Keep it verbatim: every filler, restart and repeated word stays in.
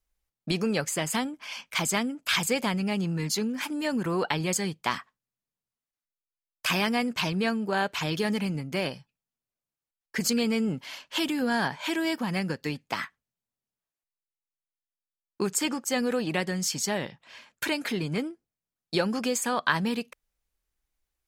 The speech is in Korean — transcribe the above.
미국 역사상 가장 다재다능한 인물 중 한 명으로 알려져 있다. 다양한 발명과 발견을 했는데 그 중에는 해류와 해로에 관한 것도 있다. 우체국장으로 일하던 시절 프랭클린은 영국에서 아메리카